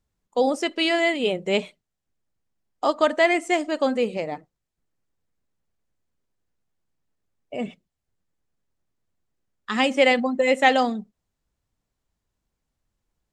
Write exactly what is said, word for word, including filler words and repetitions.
con un cepillo de dientes o cortar el césped con tijera. Eh, Ay, será el monte de salón.